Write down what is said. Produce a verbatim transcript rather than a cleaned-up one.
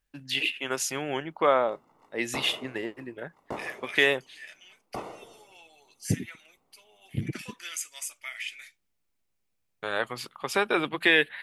destino, assim, um único a, a existir nele, né? Porque... Seria muito... muita arrogância da nossa parte, né? É, com, com certeza, porque